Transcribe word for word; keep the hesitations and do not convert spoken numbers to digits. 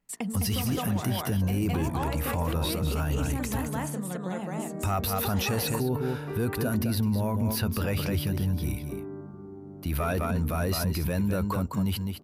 und sich wie ein dichter Nebel über die vordersten Reihen legte. Papst Francesco wirkte an diesem Morgen zerbrechlicher denn je. Die weiten weißen Gewänder konnten nicht